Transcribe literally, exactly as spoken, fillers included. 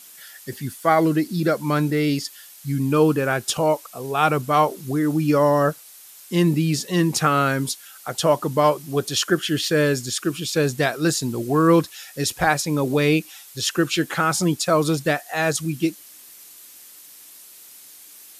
If you follow the Eat Up Mondays, you know that I talk a lot about where we are in these end times. I talk about what the scripture says. The scripture says that, listen, the world is passing away. The scripture constantly tells us that as we get